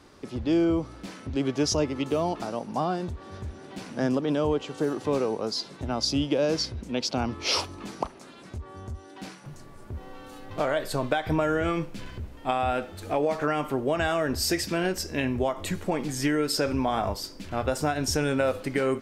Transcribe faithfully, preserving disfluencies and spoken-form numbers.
If you do, leave a dislike. If you don't, I don't mind. And let me know what your favorite photo was. And I'll see you guys next time. All right, so I'm back in my room. Uh, I walked around for one hour and six minutes and walked two point zero seven miles. Now, if that's not incentive enough to go